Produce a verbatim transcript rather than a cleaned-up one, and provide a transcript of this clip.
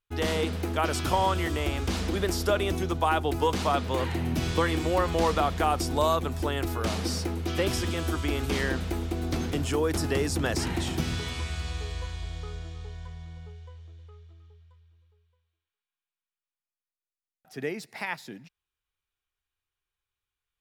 day. God is calling your name. We've been studying through the Bible book by book, learning more and more about God's love and plan for us. Thanks again for being here. Enjoy today's message. Today's passage